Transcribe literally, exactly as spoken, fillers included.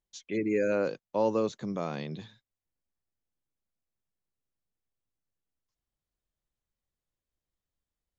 Scadia, all those combined.